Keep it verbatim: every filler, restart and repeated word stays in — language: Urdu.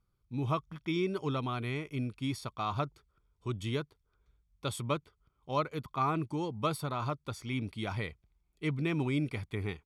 محققین علماء نے ان کی ثقاہت، حجیت، تثبت اور اتقان کو بصراحت تسلیم کیا ہے ابن معین کہتے ہیں.